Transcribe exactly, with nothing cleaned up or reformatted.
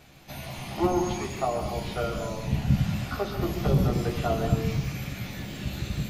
Hugely powerful servo, custom built under challenge.